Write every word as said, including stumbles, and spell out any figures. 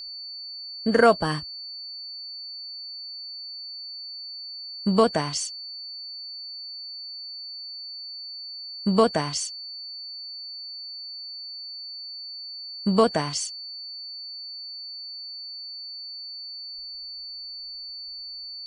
Ropa. Botas. Botas. Botas.